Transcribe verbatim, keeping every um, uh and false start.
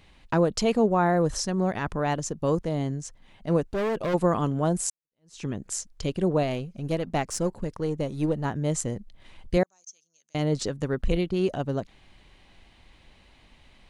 I would take a wire with similar apparatus at both ends and would throw it over on one side of the instruments, take it away, and get it back so quickly that you would not miss it, thereby taking advantage of the rapidity of electricity.